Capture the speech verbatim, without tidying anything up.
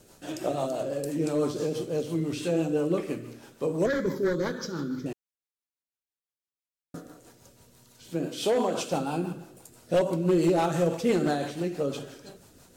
uh, you know, as, as, as we were standing there looking. But way before that time came, spent so much time helping me. I helped him, actually, because